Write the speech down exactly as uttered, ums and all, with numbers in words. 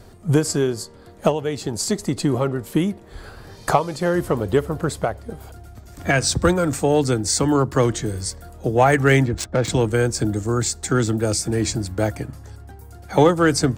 This is elevation sixty-two hundred feet, commentary from a different perspective. As spring unfolds and summer approaches, a wide range of special events and diverse tourism destinations beckon. However, it's important